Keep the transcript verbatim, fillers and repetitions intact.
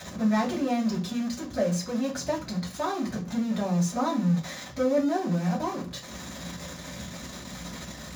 When Raggedy Andy came to the place where he expected to find the penny dolls' diamond, they were nowhere about.